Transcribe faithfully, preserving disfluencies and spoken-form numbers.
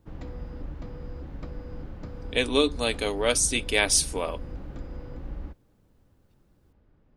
It looked like a rusty gas float.